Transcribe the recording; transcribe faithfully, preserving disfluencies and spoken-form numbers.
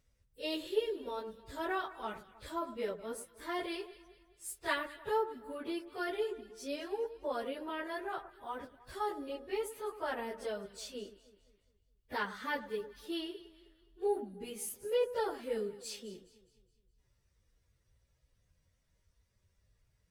ଏହି ମନ୍ଥର ଅର୍ଥବ୍ୟବସ୍ଥାରେ ଷ୍ଟାର୍ଟଅପ୍‌ଗୁଡ଼ିକରେ ଯେଉଁ ପରିମାଣର ଅର୍ଥ ନିବେଶ କରାଯାଉଛି, ତାହା ଦେଖି ମୁଁ ବିସ୍ମିତ ହେଉଛି।